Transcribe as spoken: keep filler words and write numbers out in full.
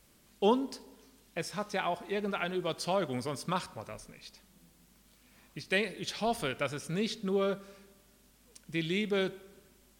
Und es hat ja auch irgendeine Überzeugung, sonst macht man das nicht. Ich denke, ich hoffe, dass es nicht nur die Liebe